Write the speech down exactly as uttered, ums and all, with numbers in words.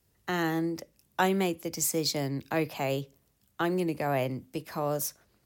And I made the decision, okay, I'm going to go in because